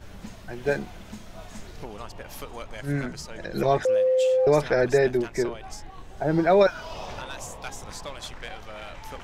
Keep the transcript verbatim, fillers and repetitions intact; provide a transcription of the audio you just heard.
And then oh, nice bit of footwork there from Emerson. الوقت الوقت أداء وكذا. أنا من أول. And that's that's an astonishing bit of uh, footwork.